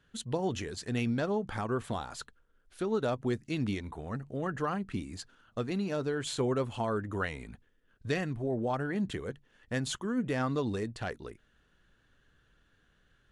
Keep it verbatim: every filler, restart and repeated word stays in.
bulges in a metal powder flask. Fill it up with Indian corn or dry peas of any other sort of hard grain. Then pour water into it and screw down the lid tightly.